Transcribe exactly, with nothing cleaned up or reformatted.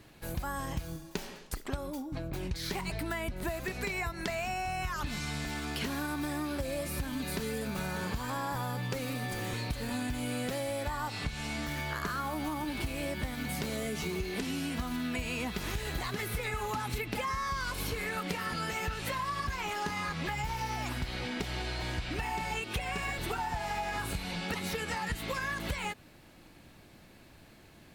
Fight to glow. Checkmate, baby, be a man. Come and listen to my heartbeat. Turn it up. I won't give in till you leave on me. Let me see what you got. You got a little darling, let me make it worse. Bet you that it's worth it.